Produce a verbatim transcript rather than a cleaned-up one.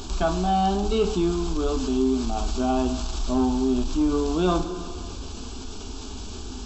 Come and if you will be my bride, oh if you will